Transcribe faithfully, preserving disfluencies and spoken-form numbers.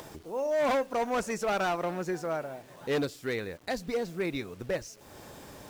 Oh, promosi suara, promosi suara. In Australia, S B S Radio, the best.